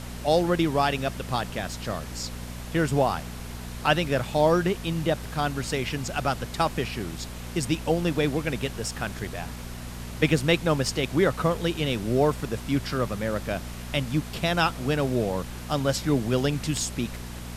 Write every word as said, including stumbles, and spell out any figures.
already riding up the podcast charts. Here's why. I think that hard, in-depth conversations about the tough issues is the only way we're going to get this country back. Because make no mistake, we are currently in a war for the future of America, and you cannot win a war unless you're willing to speak